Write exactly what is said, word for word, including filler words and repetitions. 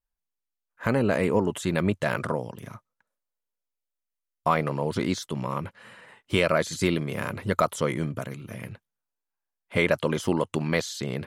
Hänellä ei ollut siinä mitään roolia. Aino nousi istumaan, hieraisi silmiään ja katsoi ympärilleen. Heidät oli sullottu messiin